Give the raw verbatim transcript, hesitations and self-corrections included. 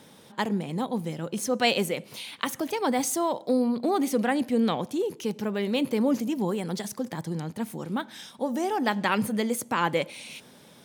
armeno, ovvero il suo paese. Ascoltiamo adesso un, uno dei suoi brani più noti, che probabilmente molti di voi hanno già ascoltato in un'altra forma, ovvero La danza delle spade.